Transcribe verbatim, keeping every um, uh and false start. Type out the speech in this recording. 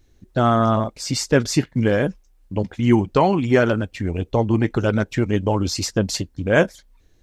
un système circulaire, donc lié au temps, lié à la nature. Étant donné que la nature est dans le système circulaire,